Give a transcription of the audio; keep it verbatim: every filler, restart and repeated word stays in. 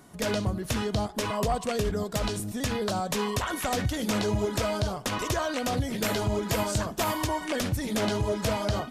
Girl, them a me flavor. Me ma watch why you don't come me still a do. Dancehall king in the whole Ghana. The girl them a lean in the whole Ghana. Time movement in the whole Ghana.